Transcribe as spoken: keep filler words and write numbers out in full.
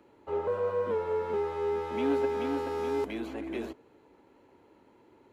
Music, music, music, music is